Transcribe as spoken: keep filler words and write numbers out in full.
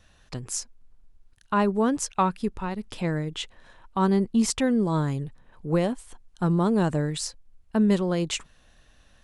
I once occupied a carriage on an Eastern line with, among others, a middle-aged